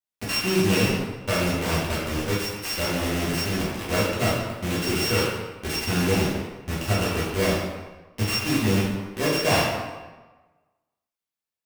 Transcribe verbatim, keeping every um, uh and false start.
Excuse me, Diamond contacted us. That my name is in right back into the shirt. It's turned on and kind of regret. Excuse me, what's that?